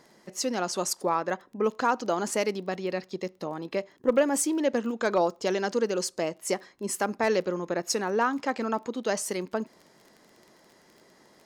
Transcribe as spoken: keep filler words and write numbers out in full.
alla sua squadra, bloccato da una serie di barriere architettoniche. Problema simile per Luca Gotti, allenatore dello Spezia, in stampelle per un'operazione all'anca che non ha potuto essere in panchina